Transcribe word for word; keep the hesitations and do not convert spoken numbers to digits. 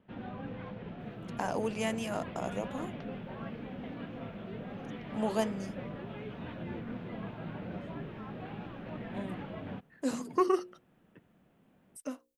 اقول يعني اقربها. مغني. مم. صح.